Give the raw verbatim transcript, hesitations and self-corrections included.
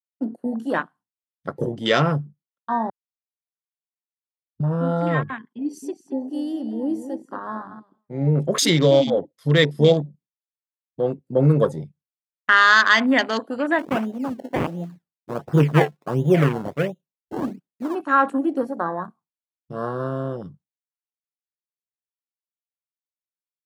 음 고기야. 아 고기야? 어. 고기야. 아. 일식 고기 뭐 있을까? 음 혹시 이거 고기 불에 구워 어. 먹 먹는 거지? 아 아니야. 너 그거 생각하는구나. 그거 아니야. 아 불에 구워 안 구워 먹는다고? 응. 이미 다 조리돼서 나와. 아.